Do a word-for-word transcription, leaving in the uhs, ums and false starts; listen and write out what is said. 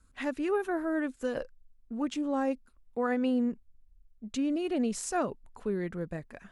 Have you ever heard of the would you like, or I mean, do you need any soap? Queried Rebecca.